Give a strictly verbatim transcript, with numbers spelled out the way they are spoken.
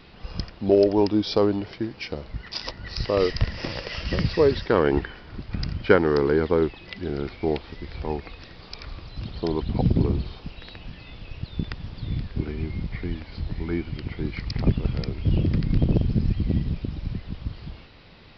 more will do so in the future. So that's the way it's going generally, although you know there's more to be told. Some of the poplars, leaves, the trees, the leaves of the trees should clap their hands.